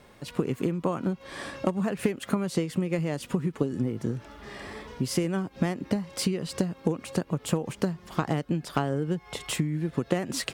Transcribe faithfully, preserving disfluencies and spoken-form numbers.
på F M-båndet og på halvfems komma seks megahertz på hybridnettet. Vi sender mandag, tirsdag, onsdag og torsdag fra atten tredive til tyve på dansk